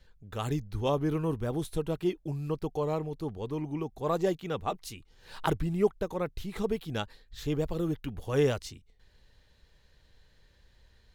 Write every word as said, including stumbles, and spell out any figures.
গাড়ির ধোঁয়া বেরোনোর ব্যবস্থাটাকে উন্নত করার মতো বদলগুলো করা যায় কিনা ভাবছি, আর বিনিয়োগটা করা ঠিক হবে কিনা সে ব্যাপারেও একটু ভয়ে আছি।